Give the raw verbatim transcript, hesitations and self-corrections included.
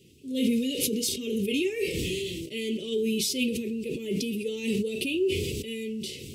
leave you with it for this part of the video, and I'll be seeing if I can get my D V I working, and